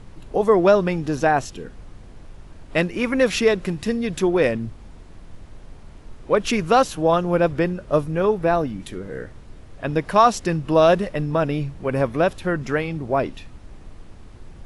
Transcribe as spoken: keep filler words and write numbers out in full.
overwhelming disaster. And even if she had continued to win, what she thus won would have been of no value to her, and the cost in blood and money would have left her drained white.